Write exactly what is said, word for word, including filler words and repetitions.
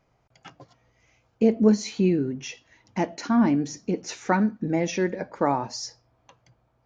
It was huge; at times its front measured across.